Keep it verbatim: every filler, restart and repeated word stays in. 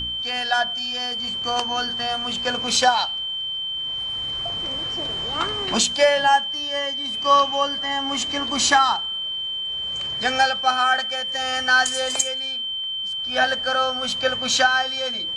कहलाती है, जिसको बोलते हैं मुश्किल कुशा। मुश्किल आती है जिसको बोलते हैं मुश्किल कुशा। जंगल पहाड़ कहते हैं नाज़ अली अली, इसकी हल करो मुश्किल कुशा अली अली।